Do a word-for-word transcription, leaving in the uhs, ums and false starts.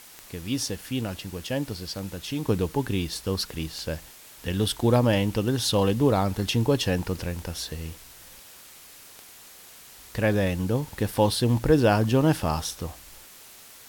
che visse fino al cinquecentosessantacinque dopo Cristo, scrisse dell'oscuramento del Sole durante il cinquecentotrentasei, credendo che fosse un presagio nefasto.